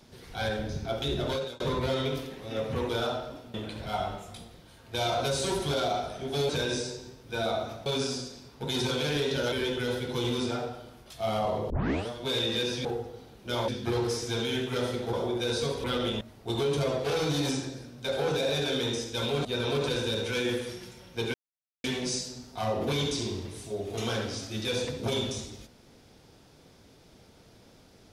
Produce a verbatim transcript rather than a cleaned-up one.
And a bit about the programming on the program. Uh, the, the software involves the was okay, it's a very interactive graphical user uh, where you just now it blocks the very graphical with the soft programming. We're going to have all these the, all the elements, the motor, yeah, the motors that drive the drives are waiting for commands. They just wait.